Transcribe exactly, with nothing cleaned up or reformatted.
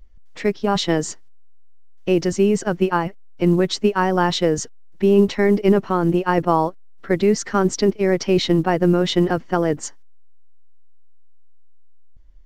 Trichyasis. A disease of the eye, in which the eyelashes, being turned in upon the eyeball, produce constant irritation by the motion of phthalids.